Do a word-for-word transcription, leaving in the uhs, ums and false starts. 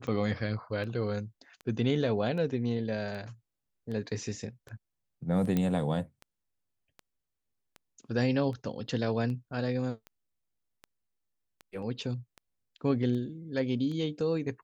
Poco me dejaban jugarlo, weón. ¿Pero teníais la One o teníais la, la trescientos sesenta? No tenía la One. Pues a mí no me gustó mucho la One, ahora que me gustó mucho. Como que el- la quería y todo, y después